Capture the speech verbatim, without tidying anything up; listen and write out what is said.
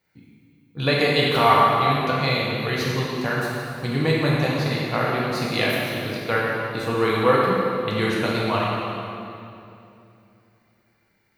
Like a, a car, even t- in very simple terms, when you make maintenance in a car, you don't see the effects because the car is already working and you're spending money.